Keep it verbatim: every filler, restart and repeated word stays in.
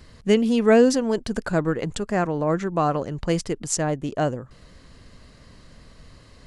Then he rose and went to the cupboard and took out a larger bottle and placed it beside the other.